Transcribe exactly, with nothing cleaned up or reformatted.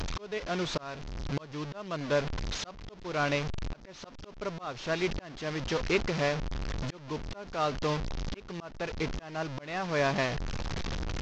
UNESCO ਦੇ ਅਨੁਸਾਰ ਮੌਜੂਦਾ ਮੰਦਰ ਸਭ ਤੋਂ ਪੁਰਾਣੇ ਅਤੇ ਸਭ ਤੋਂ ਪ੍ਰਭਾਵਸ਼ਾਲੀ ਢਾਂਚਿਆਂ ਵਿੱਚੋਂ ਇੱਕ ਹੈ, ਜੋ ਗੁਪਤਾ ਕਾਲ ਤੋਂ ਇੱਕਮਾਤਰ ਇੱਟਾਂ ਨਾਲ ਬਣਿਆ ਹੋਇਆ ਹੈ।